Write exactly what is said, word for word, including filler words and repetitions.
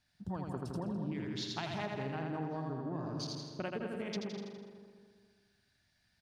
Porn for twenty years. I had been, I no longer was, but I've been a financial...